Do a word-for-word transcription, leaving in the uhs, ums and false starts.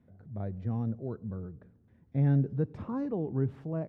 by John Ortberg. And the title reflects